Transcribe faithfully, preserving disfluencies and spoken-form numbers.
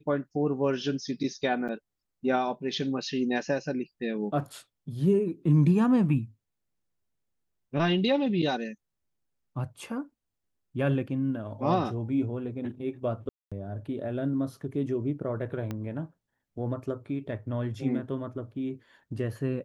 Point four version city scanner या operation machine, ऐसा ऐसा लिखते हैं वो। अच्छा, ये इंडिया में भी? हाँ, इंडिया में भी आ रहे हैं। अच्छा यार, लेकिन और हाँ जो भी हो, लेकिन एक बात तो है यार कि एलन मस्क के जो भी प्रोडक्ट रहेंगे ना, वो मतलब कि टेक्नोलॉजी में हम्म तो मतलब कि जैसे